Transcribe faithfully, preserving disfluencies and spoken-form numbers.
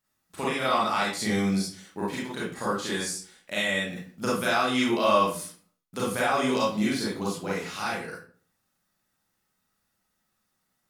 putting it on iTunes where people could purchase, and the value of the value of music was way higher.